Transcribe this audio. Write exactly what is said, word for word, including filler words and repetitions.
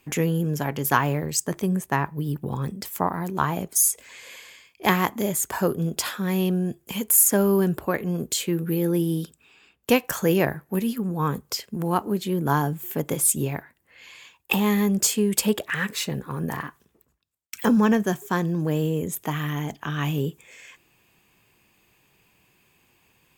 dreams, our desires, the things that we want for our lives. At this potent time, it's so important to really get clear. What do you want? What would you love for this year? And to take action on that. And one of the fun ways that I